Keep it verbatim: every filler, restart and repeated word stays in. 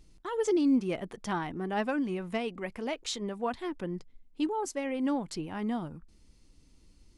I was in India at the time, and I've only a vague recollection of what happened. He was very naughty, I know.